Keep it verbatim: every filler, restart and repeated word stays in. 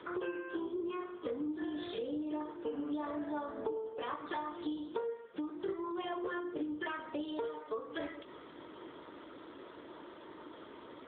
Amiguinha, sanduicheira, pula, joga pra daqui. Tudo é uma brincadeira, você